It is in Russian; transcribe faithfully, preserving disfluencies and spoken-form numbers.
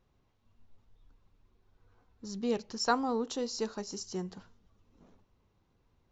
сбер ты самая лучшая из всех ассистентов